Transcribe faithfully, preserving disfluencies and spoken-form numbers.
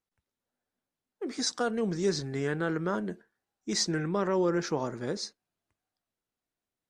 Amek i s-qqaren i umedyaz-nni analman yessnen meṛṛa warrac uɣerbaz?